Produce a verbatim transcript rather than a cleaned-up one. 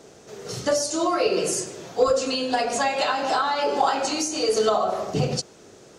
The stories, or do you mean like? Cause I, I, I, what I do see is a lot of pictures.